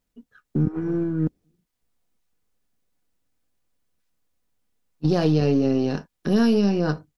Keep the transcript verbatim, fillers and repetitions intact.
うーん。いやいやいやいや。いやいやいや。